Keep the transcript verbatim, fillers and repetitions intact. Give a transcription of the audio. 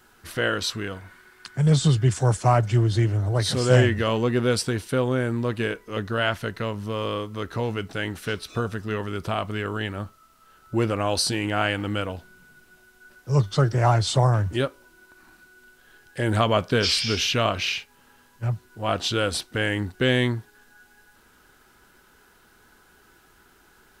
Ferris wheel. And this was before five G was even like so a there thing. You go. Look at this. They fill in. Look at a graphic of the, the COVID thing fits perfectly over the top of the arena with an all-seeing eye in the middle. It looks like the eye soaring. Yep. And how about this? Shh. The shush. Yep. Watch this. Bing, bing.